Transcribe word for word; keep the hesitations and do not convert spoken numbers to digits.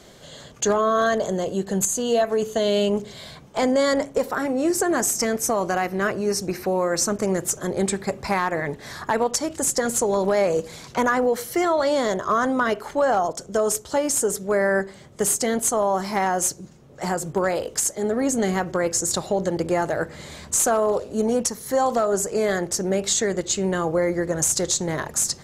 drawn and that you can see everything. And then if I'm using a stencil that I've not used before, or something that's an intricate pattern, I will take the stencil away and I will fill in on my quilt those places where the stencil has has breaks, and the reason they have breaks is to hold them together. So you need to fill those in to make sure that you know where you're going to stitch next.